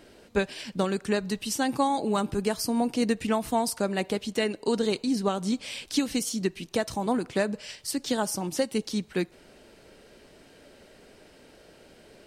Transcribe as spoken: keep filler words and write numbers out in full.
dans le club depuis cinq ans ou un peu garçon manqué depuis l'enfance comme la capitaine Audrey Iswardi qui officie depuis quatre ans dans le club, ce qui rassemble cette équipe.